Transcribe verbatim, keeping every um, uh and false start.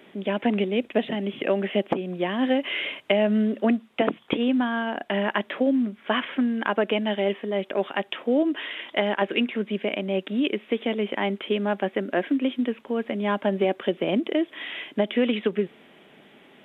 in Japan gelebt, wahrscheinlich ungefähr zehn Jahre. Ähm, und das Thema äh, Atomwaffen, aber generell vielleicht auch Atom, äh, also inklusive Energie, ist sicherlich ein Thema, was im öffentlichen Diskurs in Japan sehr präsent ist. Natürlich sowieso